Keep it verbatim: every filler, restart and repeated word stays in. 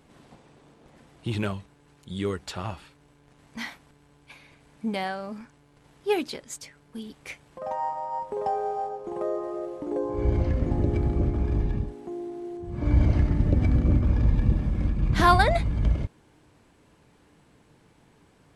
You know, you're tough. No, you're just weak. Helen?